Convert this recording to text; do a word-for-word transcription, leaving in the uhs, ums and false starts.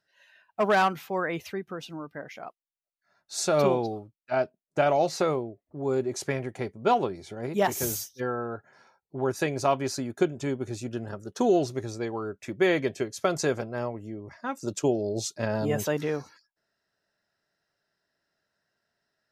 around for a three-person repair shop. So Tools. that that also would expand your capabilities, right? Yes. Because there were things obviously you couldn't do because you didn't have the tools because they were too big and too expensive, and now you have the tools. And yes, I do.